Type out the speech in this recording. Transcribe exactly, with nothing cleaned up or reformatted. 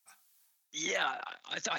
Yeah, I, th- I